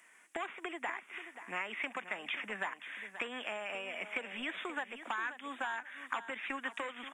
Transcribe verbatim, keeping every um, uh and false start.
Possibilidades, né? Isso é importante frisar. Tem é, serviços adequados a, ao perfil de todos os